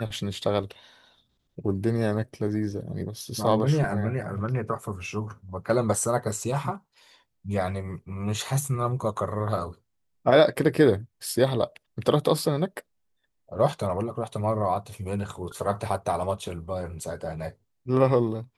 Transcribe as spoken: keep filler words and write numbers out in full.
عشان نشتغل، والدنيا هناك لذيذة يعني بس ما صعبة المانيا شوية. المانيا المانيا تحفه في الشغل بتكلم، بس انا كسياحه يعني م- مش حاسس ان انا ممكن اكررها قوي. آه لا، كده كده السياحة لا. انت رحت اصلا هناك؟ رحت، انا بقول لك رحت مره وقعدت في ميونخ واتفرجت حتى على ماتش البايرن ساعتها هناك. لا والله.